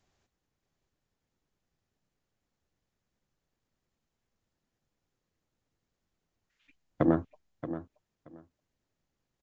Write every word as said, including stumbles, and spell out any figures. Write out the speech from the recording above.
تمام. تمام. تمام.